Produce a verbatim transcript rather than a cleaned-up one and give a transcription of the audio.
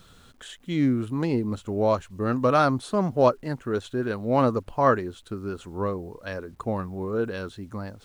Excuse me, Mister Washburn, but I'm somewhat interested in one of the parties to this row," added Cornwood, as he glanced